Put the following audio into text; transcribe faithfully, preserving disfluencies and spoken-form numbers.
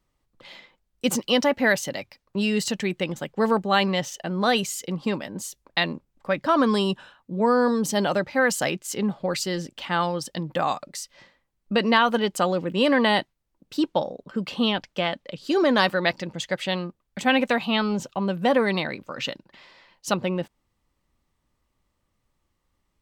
It's an antiparasitic used to treat things like river blindness and lice in humans, and quite commonly, worms and other parasites in horses, cows, and dogs. But now that it's all over the internet, people who can't get a human ivermectin prescription are trying to get their hands on the veterinary version, something the